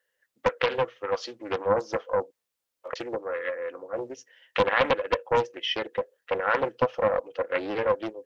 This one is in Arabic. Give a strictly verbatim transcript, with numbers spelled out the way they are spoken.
بتكلم في رصيد لموظف أو رصيد لم- لمهندس كان عامل أداء كويس للشركة، كان عامل طفرة متغيرة وليه